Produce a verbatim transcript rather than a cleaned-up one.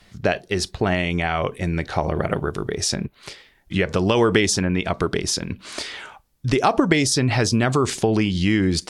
that is playing out in the Colorado River Basin. You have the lower basin and the upper basin. The upper basin has never fully used